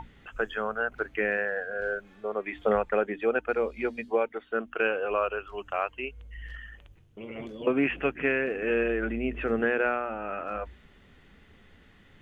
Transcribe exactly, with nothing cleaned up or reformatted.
stagione perché eh, non ho visto nella televisione, però io mi guardo sempre i risultati. Mm, ho visto che eh, all'inizio non era